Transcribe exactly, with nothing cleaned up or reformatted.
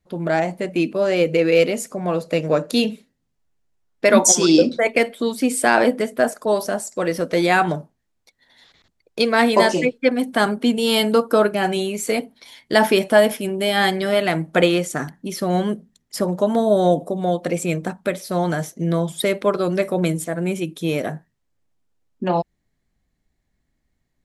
acostumbrada a este tipo de deberes como los tengo aquí. Pero como yo Sí, sé que tú sí sabes de estas cosas, por eso te llamo. ok. Imagínate que me están pidiendo que organice la fiesta de fin de año de la empresa y son, son como, como trescientas personas. No sé por dónde comenzar ni siquiera. No.